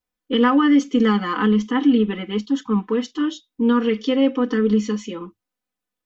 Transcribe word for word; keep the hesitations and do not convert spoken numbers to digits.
El agua destilada al estar libre de estos compuestos no requiere potabilización.